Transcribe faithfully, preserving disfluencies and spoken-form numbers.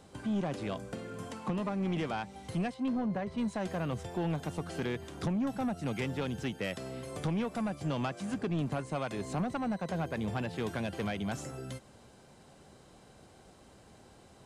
P ラジオ。この番組では東日本大震災からの復興が加速する富岡町の現状について、富岡町のまちづくりに携わるさまざまな方々にお話を伺ってまいります。